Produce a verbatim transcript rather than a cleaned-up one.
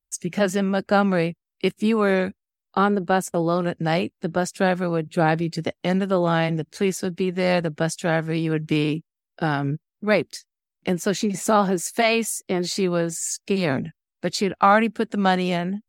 It's because in Montgomery, if you were on the bus alone at night, the bus driver would drive you to the end of the line. The police would be there. The bus driver, you would be um, raped. And so she saw his face and she was scared. But she had already put the money in